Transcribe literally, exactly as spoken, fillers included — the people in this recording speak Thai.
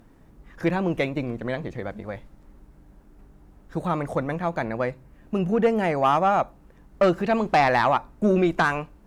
คือถ้ามึงเก่งจริงมึงจะไม่นั่งเฉยๆแบบนี้เว้ยคือความเป็นคนแม่งเท่ากันนะเว้ยมึงพูดได้ไงวะว่าเออคือถ้ามึงแปลแล้วอ่ะกูมีตังค์